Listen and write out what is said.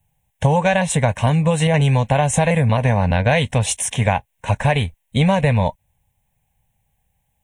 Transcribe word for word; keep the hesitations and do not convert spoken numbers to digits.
唐辛子がカンボジアにもたらされるまでは長い年月がかかり、今でも